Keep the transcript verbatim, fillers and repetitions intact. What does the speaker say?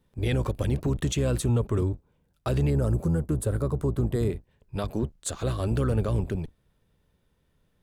నేనొక పని పూర్తి చేయాల్సి ఉన్నప్పుడు, అది నేను అనుకున్నట్టు జరగకపోతుంటే నాకు చాలా ఆందోళనగా ఉంటుంది.